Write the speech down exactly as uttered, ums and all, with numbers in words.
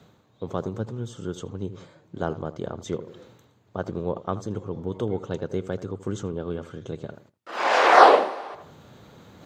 fating fating sujo somani lal mati amsio mati bungo amsin dokro boto wo khlai kate fight ko police nya ko ya frit leka